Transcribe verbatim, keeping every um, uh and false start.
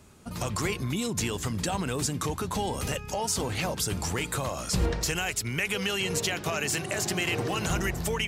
A great meal deal from Domino's and Coca-Cola that also helps a great cause. Tonight's Mega Millions jackpot is an estimated one hundred forty